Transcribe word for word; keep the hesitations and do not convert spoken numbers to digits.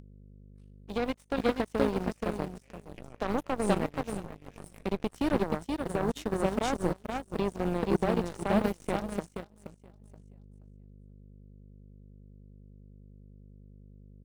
Я ведь столько хотела ему сказать. Тому, кого ненавижу. Репетировала, заучивала фразы, призванные ударить в самое сердце.